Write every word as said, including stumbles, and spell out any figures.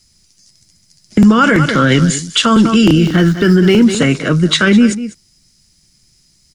In modern times, Chang'e has been the namesake of the Chinese